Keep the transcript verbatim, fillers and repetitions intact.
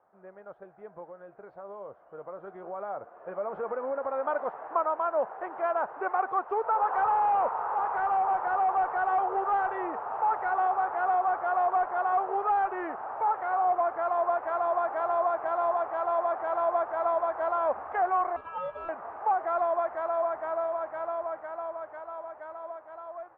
de menos el tiempo con el tres a dos, pero para eso hay que igualar. El balón se lo pone muy buena para De Marcos, mano a mano, encara, De Marcos chuta, Bacalao, Bacalao, Bacalao, Bacalao, Gudani, Bacalao, Bacalao, Bacalao, Bacalao, Gudani, Bacalao, Bacalao, Bacalao, Bacalao, Bacalao, Bacalao, Bacalao, Bacalao, Bacalao, que lo repiten, Bacalao, Bacalao, Bacalao, Bacalao, Bacalao, Bacalao, Bacalao, Bacalao, Bacalao.